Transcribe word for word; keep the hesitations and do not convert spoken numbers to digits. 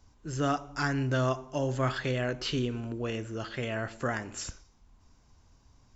The under over here team with her friends.